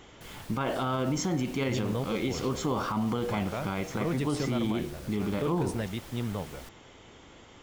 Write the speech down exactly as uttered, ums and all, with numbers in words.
But uh, Nissan G T R uh, is also a humble kind of car. It's like people see it, they'll be like, oh,